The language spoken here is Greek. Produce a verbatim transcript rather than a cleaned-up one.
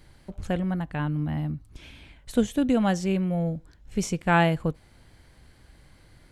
που θέλουμε να κάνουμε. Στο στούντιο μαζί μου φυσικά έχω